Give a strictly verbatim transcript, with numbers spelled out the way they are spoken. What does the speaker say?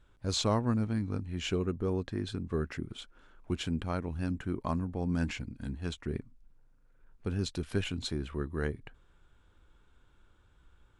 As sovereign of England, he showed abilities and virtues which entitle him to honorable mention in history, but his deficiencies were great.